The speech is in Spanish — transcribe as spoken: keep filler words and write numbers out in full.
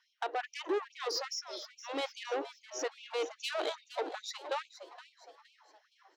A partir de entonces, metió- se metió en compositor